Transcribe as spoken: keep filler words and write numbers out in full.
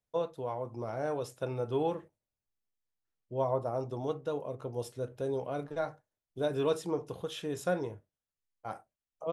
واقعد معاه واستنى دور، واقعد عنده مدة واركب مواصلات تاني وارجع. لا دلوقتي ما بتاخدش ثانية. اه